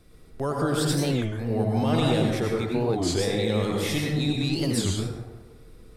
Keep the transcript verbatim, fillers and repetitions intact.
workers to make more money. I'm sure people would say, you know, shouldn't you be in